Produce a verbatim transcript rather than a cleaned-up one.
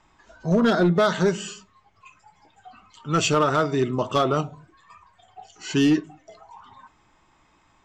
هنا الباحث نشر هذه المقالة في